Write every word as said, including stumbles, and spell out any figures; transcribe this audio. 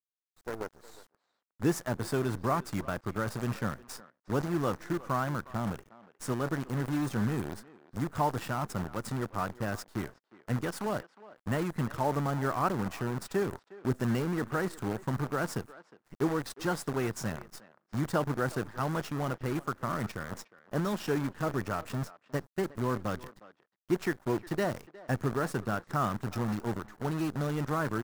Stay with us. This episode is brought to you by Progressive Insurance. Whether you love true crime or comedy, celebrity interviews or news, you call the shots on what's in your podcast queue. And guess what? Now you can call them on your auto insurance too, with the Name Your Price tool from Progressive. It works just the way it sounds. You tell Progressive how much you want to pay for car insurance, and they'll show you coverage options that fit your budget. Get your quote today at Progressive dot com to join the over twenty-eight million drivers